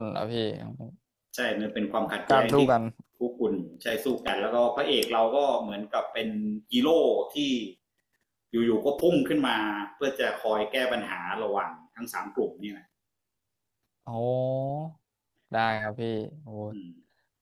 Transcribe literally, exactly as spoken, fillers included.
แล้วพี่ใช่มันเป็นความขัดแย้งที่คู่คุณใช่สู้กันแล้วก็พระเอกเราก็เหมือนกับเป็นฮีโร่ที่อยู่ๆก็พุ่งขึ้นมาเพื่อจะคอยแก้ปัญหาระหว่างทั้งสามกลุ่มนี่แหละอ๋อได้ครับพี่โอ้